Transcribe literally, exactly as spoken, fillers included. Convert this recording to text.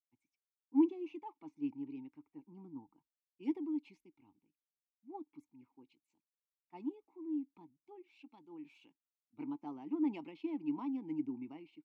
У меня их и так в последнее время как-то немного, и это было чистой правдой. В отпуск мне хочется. Каникулы подольше-подольше, бормотала Алена, не обращая внимания на недоумевающих